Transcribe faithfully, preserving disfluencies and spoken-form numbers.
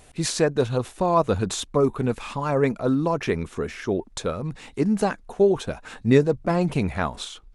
He said that her father had spoken of hiring a lodging for a short term in that quarter near the banking house.